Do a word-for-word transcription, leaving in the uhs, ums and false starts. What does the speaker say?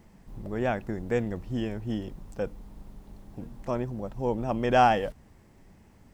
ผมก็อยากตื่นเต้นกับพี่นะพี่แต่ตอนนี้ผมขอโทษผมทำไม่ได้อะ